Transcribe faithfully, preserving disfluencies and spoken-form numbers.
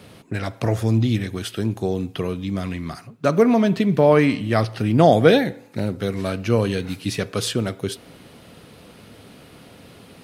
nell'approfondire questo incontro di mano in mano. Da quel momento in poi gli altri nove, eh, per la gioia di chi si appassiona a questo